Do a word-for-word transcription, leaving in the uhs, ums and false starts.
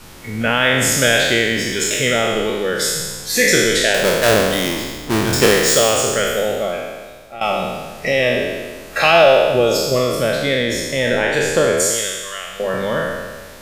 nine Smash games who just came out of the woodwork, six of which had L M Gs, who were just getting sauce suppressed the whole time. Um, and Kyle was one of the Smash Guineas, and I just started seeing him around more and more.